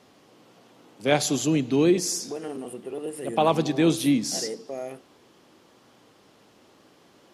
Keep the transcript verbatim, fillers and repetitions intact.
versos um e dois, bueno, a palavra de Deus diz: arepa,